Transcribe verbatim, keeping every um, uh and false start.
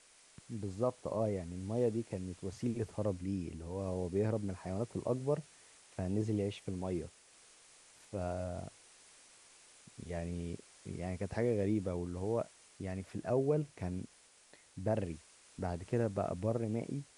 بالظبط اه، يعني المية دي كانت وسيلة هرب ليه، اللي هو هو بيهرب من الحيوانات الأكبر فنزل يعيش في المية. ف يعني يعني كانت حاجة غريبة، واللي هو يعني في الأول كان بري، بعد كده بقى بر مائي،